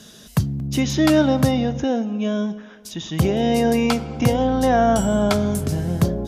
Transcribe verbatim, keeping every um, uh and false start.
其实原来没有怎样，只是夜有一点凉。